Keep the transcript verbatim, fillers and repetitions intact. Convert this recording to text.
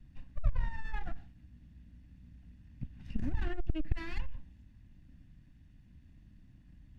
Come on, can you cry?